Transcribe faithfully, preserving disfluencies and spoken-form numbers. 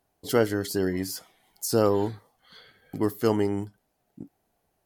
Treasure series. So we're filming